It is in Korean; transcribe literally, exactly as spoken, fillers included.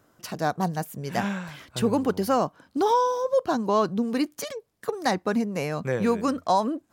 찾아 만났습니다. 조금 보태서 너무 반가워 눈물이 찔끔 날 뻔했네요. 네. 욕은 엄청